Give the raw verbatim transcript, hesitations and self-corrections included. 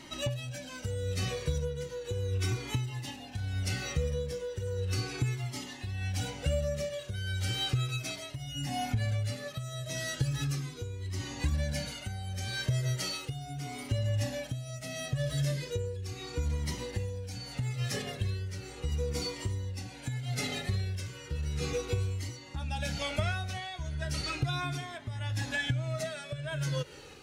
Ándale, comadre, busca tu compadre para que te ayude a bailar la